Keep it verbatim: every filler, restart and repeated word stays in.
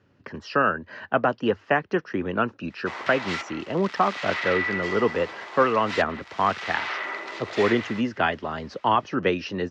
concern about the effect of treatment on future pregnancy, and we'll talk about those in a little bit further on down the podcast. According to these guidelines, observation is